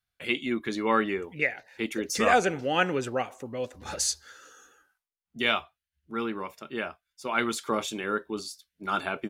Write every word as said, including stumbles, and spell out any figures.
hate you because you are you. Yeah. Patriots two thousand one suck. Was rough for both of us. Yeah. Really rough time. Yeah. So I was crushed and Eric was not happy